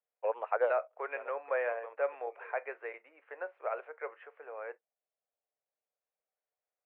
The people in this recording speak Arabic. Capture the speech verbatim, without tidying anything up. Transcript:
ورانا حاجة. لا كون ان هم يهتموا بحاجة زي دي، في ناس على فكرة بتشوف الهوايات